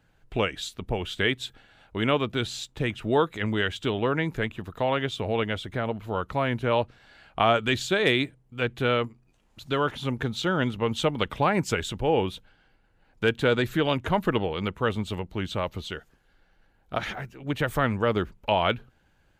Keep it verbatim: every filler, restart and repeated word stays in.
place, the Post states. We know that this takes work, and we are still learning. Thank you for calling us, so holding us accountable for our clientele. Uh, they say that uh, there are some concerns about some of the clients, I suppose, that uh, they feel uncomfortable in the presence of a police officer, uh, which I find rather odd.